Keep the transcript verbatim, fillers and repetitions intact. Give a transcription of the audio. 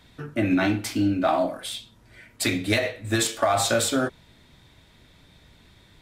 and nineteen dollars to get this processor.